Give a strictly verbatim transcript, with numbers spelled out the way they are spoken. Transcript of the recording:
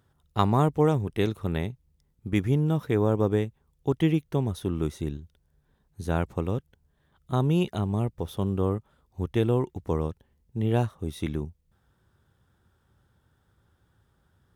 আমাৰ পৰা হোটেলখনে বিভিন্ন সেৱাৰ বাবে অতিৰিক্ত মাচুল লৈছিল, যাৰ ফলত আমি আমাৰ পচন্দৰ হোটেলৰ ওপৰত নিৰাশ হৈছিলোঁ।